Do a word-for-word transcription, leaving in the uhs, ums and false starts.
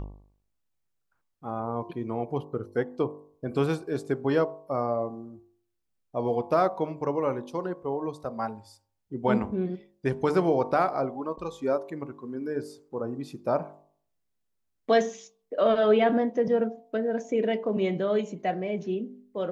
Ah, ok, no, pues perfecto. Entonces, este, voy a, a, a Bogotá, como pruebo la lechona y pruebo los tamales. Y bueno, Ujú. después de Bogotá, ¿alguna otra ciudad que me recomiendes por ahí visitar? Pues obviamente yo pues sí recomiendo visitar Medellín por